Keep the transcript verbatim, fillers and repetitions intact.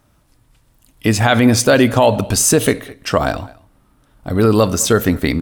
is having a study called the Pacific Trial. I really love the surfing theme.